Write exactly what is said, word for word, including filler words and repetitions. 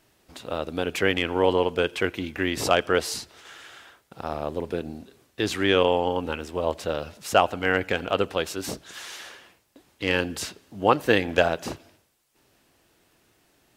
uh, the Mediterranean world a little bit, Turkey, Greece, Cyprus, uh, a little bit in Israel, and then as well to South America and other places. And one thing that